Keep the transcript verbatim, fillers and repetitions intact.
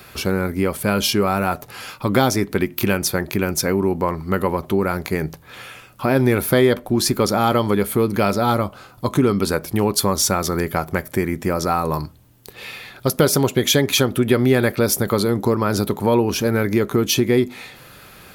az energia felső árát, a gázét pedig kilencvenkilenc euróban megawattóránként. Ha ennél feljebb kúszik az áram vagy a földgáz ára, a különbözet nyolcvan százalékát megtéríti az állam. Azt persze most még senki sem tudja, milyenek lesznek az önkormányzatok valós energiaköltségei,